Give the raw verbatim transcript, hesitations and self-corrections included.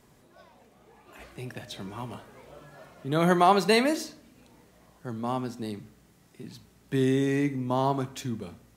I think that's her mama. You know what her mama's name is? Her mama's name is Big Mama Tuba.